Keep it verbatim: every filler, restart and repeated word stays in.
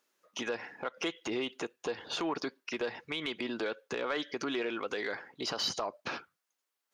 raketiheitjate, suurtükkide, miinipildujate ja väiketulirelvadega, lisas staap.